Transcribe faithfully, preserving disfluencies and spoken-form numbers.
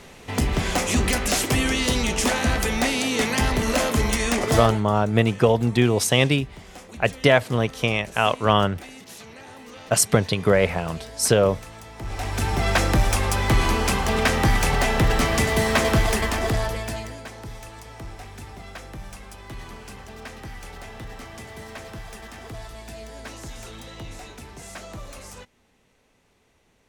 Run my mini golden doodle Sandy, I definitely can't outrun a sprinting greyhound. So